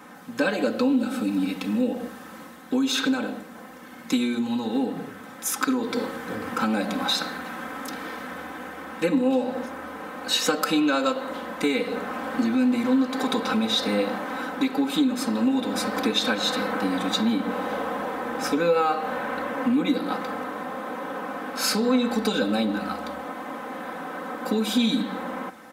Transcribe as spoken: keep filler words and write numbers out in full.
誰がどんな風に入れても美味しくなるっていうものを作ろうと考えてました。でも試作品が上がって自分でいろんなことを試してでコーヒーのその濃度を測定したりしてっていううちにそれは無理だなと、そういうことじゃないんだなと。コーヒー